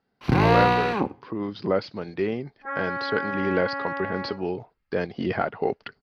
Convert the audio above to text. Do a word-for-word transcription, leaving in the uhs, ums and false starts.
however, proves less mundane and certainly less comprehensible than he had hoped.